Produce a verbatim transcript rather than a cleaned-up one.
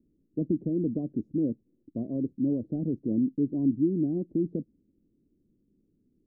What Became of Doctor Smith by artist Noah Satterstrom is on view now through September.